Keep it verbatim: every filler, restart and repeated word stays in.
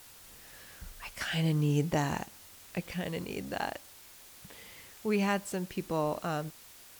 I kind of need that. I kind of need that. We had some people, um,